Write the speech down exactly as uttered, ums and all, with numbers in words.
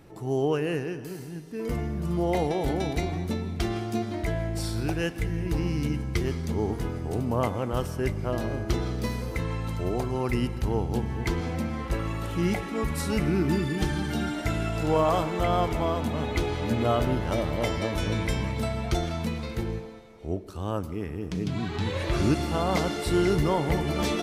声でも連れて行ってと止まらせたほろりとひと粒わがまま涙木陰に二つの